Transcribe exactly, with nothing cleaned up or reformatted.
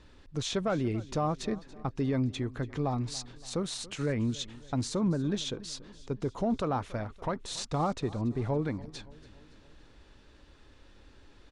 The Chevalier darted at the young Duke a glance so strange and so malicious that the Comte de la Fère quite started on beholding it.